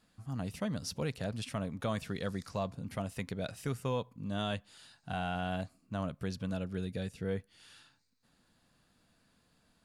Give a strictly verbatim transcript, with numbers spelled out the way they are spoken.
I don't know, you throw me on the spot here, Kat. I'm just trying to, I'm going through every club and trying to think about Thilthorpe. No. Uh, no one at Brisbane that I'd really go through.